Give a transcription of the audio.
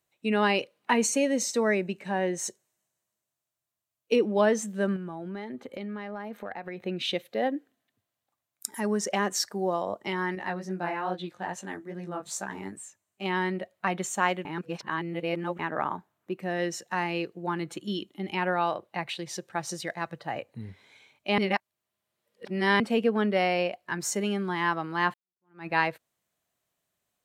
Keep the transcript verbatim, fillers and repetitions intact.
You know, I, I say this story because it was the moment in my life where everything shifted. I was at school and I was in biology class and I really loved science. And I decided I'm going to take no Adderall because I wanted to eat. And Adderall actually suppresses your appetite. Mm. And it, and I take it one day. I'm sitting in lab. I'm laughing with one of my guys.